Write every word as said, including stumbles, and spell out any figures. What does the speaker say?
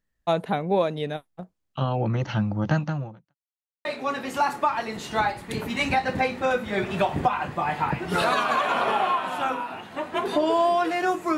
啊，谈过，你呢？啊、我没谈过，但但我 One of his last battling strikes, but if he didn't get the pay-per-view, he got battered by Hype. So, poor little Bruce.